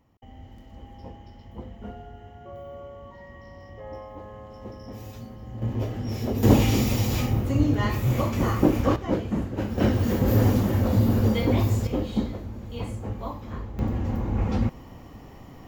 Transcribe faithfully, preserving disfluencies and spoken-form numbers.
次は岡、岡です。The next station is Oka.